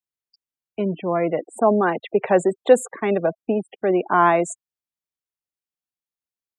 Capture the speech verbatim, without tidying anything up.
enjoyed it so much because it's just kind of a feast for the eyes.